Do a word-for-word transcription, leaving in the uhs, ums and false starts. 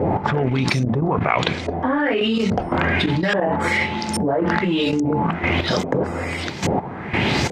little we can do about it. I do not like being helpless.